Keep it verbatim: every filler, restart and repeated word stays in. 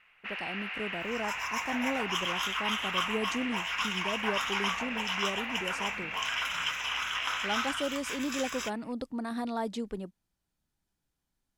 P P K M Mikro Darurat akan mulai diberlakukan pada dua Juli hingga dua puluh Juli dua ribu dua puluh satu. Langkah serius ini dilakukan untuk menahan laju penyebaran